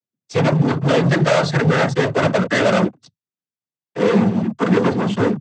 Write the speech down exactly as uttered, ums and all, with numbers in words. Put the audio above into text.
Sin embargo, he intentado hacer buenas para parte de la noche, eh, porque pues no soy